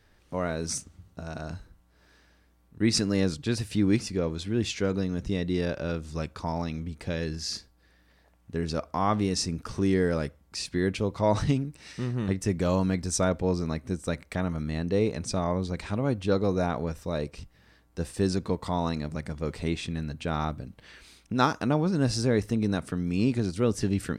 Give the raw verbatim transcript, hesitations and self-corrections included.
or as uh, recently as just a few weeks ago, I was really struggling with the idea of like calling, because there's an obvious and clear like spiritual calling, mm-hmm. like to go and make disciples, and like that's like kind of a mandate. And so I was like, how do I juggle that with like the physical calling of like a vocation in the job? And not, and I wasn't necessarily thinking that for me, because it's relatively for